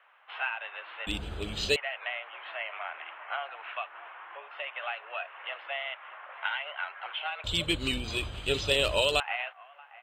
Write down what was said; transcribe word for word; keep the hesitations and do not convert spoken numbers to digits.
side of the city. When you say that name, you saying my name. I don't give a fuck who take it like what. You know what I'm saying? I ain't, I'm, I'm trying to keep it music. You know what I'm saying? All I